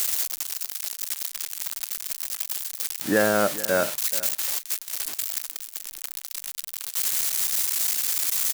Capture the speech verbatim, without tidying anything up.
Ja, ja, ja.